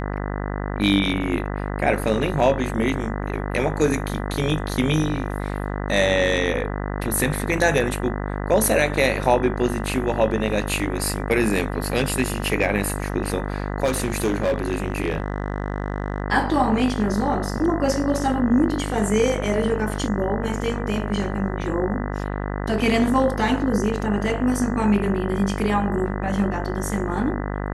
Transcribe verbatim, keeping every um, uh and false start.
E, cara, falando em hobbies mesmo, é uma coisa que, que me, que me, é, que eu sempre fico indagando, tipo, qual será que é hobby positivo ou hobby negativo, assim? Por exemplo, antes da gente chegar nessa discussão, quais são os teus hobbies hoje em dia? Atualmente, meus hobbies, uma coisa que eu gostava muito de fazer era jogar futebol, mas tem um tempo já que eu não jogo. Tô querendo voltar, inclusive, tava até conversando com uma amiga minha da gente criar um grupo pra jogar toda semana.